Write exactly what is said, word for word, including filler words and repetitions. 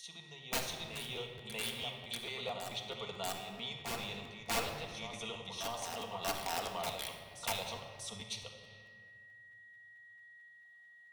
യേശുവിനെയോ നെയ്യും ഇവയെല്ലാം ഇഷ്ടപ്പെടുന്ന നീതിയും രീതികളും വിശ്വാസങ്ങളുമുള്ള ആളുമാണ് കലഹം സുനിശ്ചിതം.